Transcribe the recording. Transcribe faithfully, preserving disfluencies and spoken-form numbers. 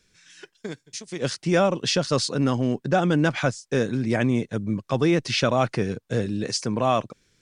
شوفي، اختيار شخص أنه دائما نبحث يعني قضية الشراكة، الاستمرار.